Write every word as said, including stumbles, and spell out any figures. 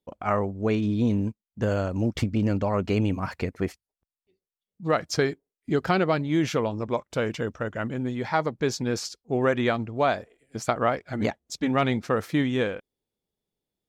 are way in the multi-billion dollar gaming market with. Right. So you're kind of unusual on the BlockDojo program in that you have a business already underway. Is that right? I mean, yeah. It's been running for a few years.